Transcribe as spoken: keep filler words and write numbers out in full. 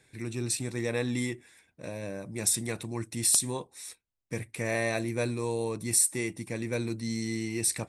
trilogia del Signore degli Anelli eh, mi ha segnato moltissimo perché a livello di estetica, a livello di escapismo,